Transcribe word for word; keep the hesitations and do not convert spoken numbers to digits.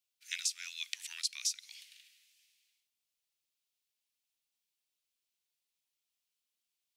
and is available at Performance Bicycle.